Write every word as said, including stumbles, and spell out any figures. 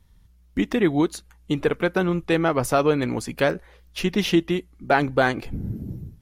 Peter y Woods interpretan un tema basado en el musical "Chitty Chitty Bang Bang".